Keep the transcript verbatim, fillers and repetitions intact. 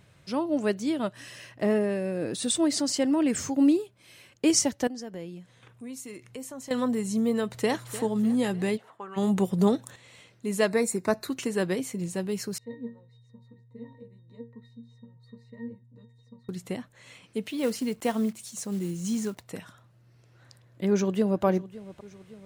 genre, on va dire, euh, ce sont essentiellement les fourmis et certaines abeilles. Oui, c'est essentiellement des hyménoptères, fourmis, abeilles, frelons, bourdons. Les abeilles, c'est pas toutes les abeilles, c'est les abeilles sociales. Il y en a aussi qui sont solitaires et les guêpes aussi qui sont sociales et d'autres qui sont solitaires. Et puis il y a aussi les termites qui sont des isoptères. Et aujourd'hui, on va parler. Aujourd'hui, on va, aujourd'hui, on va...